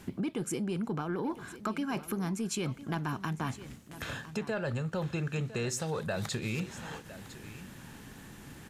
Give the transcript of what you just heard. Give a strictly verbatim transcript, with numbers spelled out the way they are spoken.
biết được diễn biến của bão lũ, có kế hoạch phương án di chuyển đảm bảo an toàn. Tiếp theo là những thông tin kinh tế xã hội đáng chú ý.